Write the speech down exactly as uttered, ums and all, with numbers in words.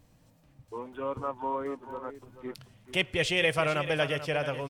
Buongiorno a voi, buongiorno a tutti. Che piacere fare una bella chiacchierata con